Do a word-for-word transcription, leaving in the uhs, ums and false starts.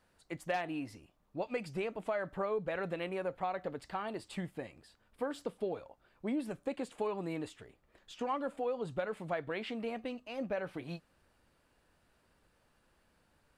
It's that easy. What makes the Amplifier Pro better than any other product of its kind is two things. First, the foil. We use the thickest foil in the industry. Stronger foil is better for vibration damping and better for heat.